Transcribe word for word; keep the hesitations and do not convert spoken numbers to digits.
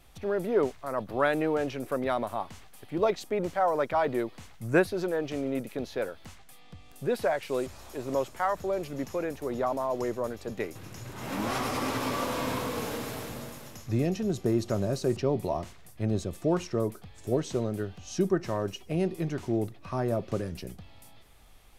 Review on a brand new engine from Yamaha. If you like speed and power like I do, this is an engine you need to consider. This actually is the most powerful engine to be put into a Yamaha Wave Runner to date. The engine is based on the S H O block and is a four-stroke, four-cylinder, supercharged and intercooled high-output engine.